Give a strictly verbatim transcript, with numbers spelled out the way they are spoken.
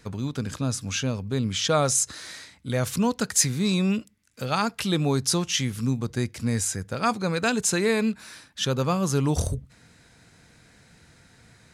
הבריאות הנכנס משה ארבל מש"ס להפנות תקציבים רק למועצות שיבנו בתי כנסת. הרב גם ידע לציין שהדבר הזה לא חוקי.